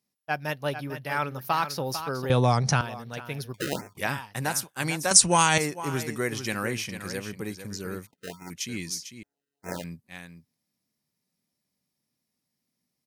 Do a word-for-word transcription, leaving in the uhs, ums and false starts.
that meant like that you were down like in the foxholes for a real long time, long and like time. things were yeah. Bad. And that's, I mean, that's, that's why, why it was the greatest was generation because everybody conserved blue cheese, and and.